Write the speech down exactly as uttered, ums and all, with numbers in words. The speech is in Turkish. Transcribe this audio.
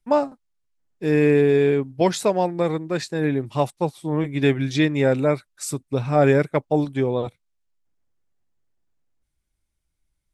Ama e, boş zamanlarında işte ne bileyim hafta sonu gidebileceğin yerler kısıtlı. Her yer kapalı diyorlar.